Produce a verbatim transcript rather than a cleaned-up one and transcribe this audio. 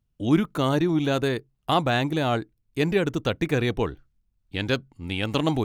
ഒരു കാര്യവും ഇല്ലാതെ ആ ബാങ്കിലെ ആൾ എന്റെ അടുത്ത് തട്ടിക്കയറിയപ്പോൾ എന്റെ നിയന്ത്രണം പോയി.